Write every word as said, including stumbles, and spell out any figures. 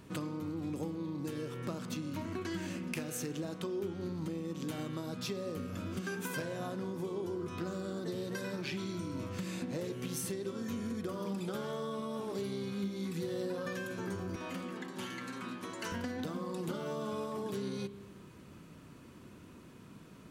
Tendre, on est reparti, casser de l'atome et de la matière, faire à nouveau le plein d'énergie, épicer de rue dans nos rivières.